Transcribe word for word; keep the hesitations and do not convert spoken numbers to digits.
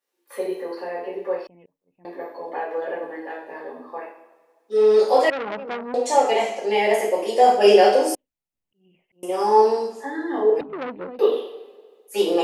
series te gusta ver? ¿Qué tipo de género, por ejemplo, como para poder recomendarte algo mejor? Mm, otra que me gusta mucho, que la terminé de ver hace poquito, fue Lotus. No. Ah, bueno. Sí, me